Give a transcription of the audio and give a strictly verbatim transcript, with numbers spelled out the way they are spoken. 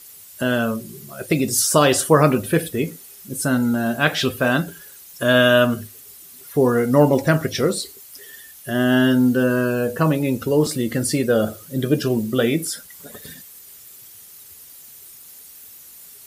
um, I think it's size four hundred fifty. It's an uh, axial fan um, for normal temperatures. And uh, coming in closely, you can see the individual blades.